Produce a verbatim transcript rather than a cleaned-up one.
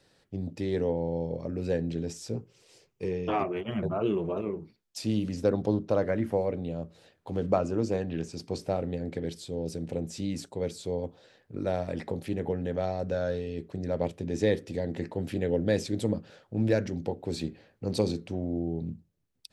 intero a Los Angeles. E, Ah, bene, bello, bello. sì, visitare un po' tutta la California come base Los Angeles e spostarmi anche verso San Francisco, verso la- il confine col Nevada e quindi la parte desertica, anche il confine col Messico, insomma, un viaggio un po' così. Non so se tu